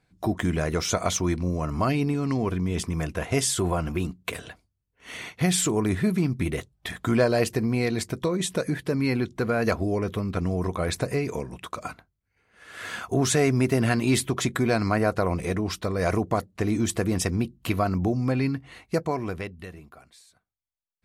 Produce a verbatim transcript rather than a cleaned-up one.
Kukylä, jossa asui muuan mainio nuori mies nimeltä Hessu van Winckel. Hessu oli hyvin pidetty. Kyläläisten mielestä toista yhtä miellyttävää ja huoletonta nuorukaista ei ollutkaan. Useimmiten hän istuksi kylän majatalon edustalla ja rupatteli ystäviensä Mikki van Bummelin ja Polle Vedderin kanssa.